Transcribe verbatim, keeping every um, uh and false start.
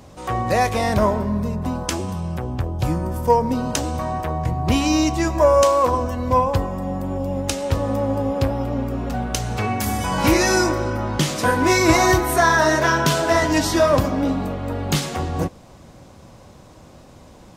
There can only be you for me. I need you more and more. You turn me inside out and you showed me